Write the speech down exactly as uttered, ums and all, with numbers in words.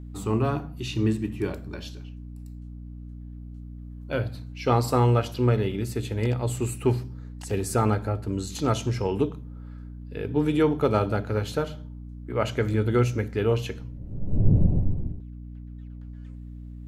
sonra işimiz bitiyor arkadaşlar. Evet, şu an sanallaştırma ile ilgili seçeneği Asus TUF serisi anakartımız için açmış olduk. Bu video bu kadardı arkadaşlar. Bir başka videoda görüşmek dileğiyle, hoşçakalın.